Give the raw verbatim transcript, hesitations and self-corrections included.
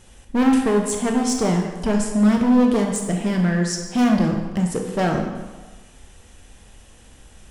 Winfried's heavy staff thrust mightily against the hammer's handle as it fell.